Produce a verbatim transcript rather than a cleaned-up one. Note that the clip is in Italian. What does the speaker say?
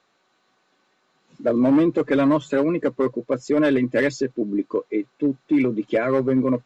Dal momento che la nostra unica preoccupazione è l'interesse pubblico e tutti, lo dichiaro, vengono